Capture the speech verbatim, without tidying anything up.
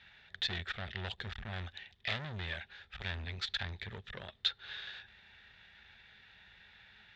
Teg för att locka fram ännu mer förändringstankar och prat.